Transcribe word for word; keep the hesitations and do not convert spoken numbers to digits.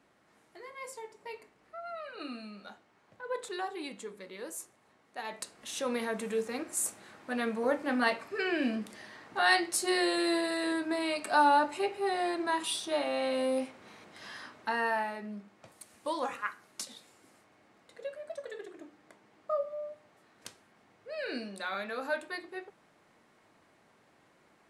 And then I started to think, hmm, I watch a lot of YouTube videos that show me how to do things when I'm bored, and I'm like, hmm, I want to make a paper mache um, bowler hat. Hmm, now I know how to make a paper.